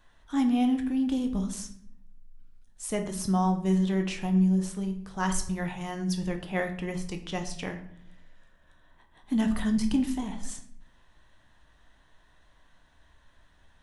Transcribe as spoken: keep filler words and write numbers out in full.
"I'm Anne of Green Gables," said the small visitor tremulously, clasping her hands with her characteristic gesture. "And I've come to confess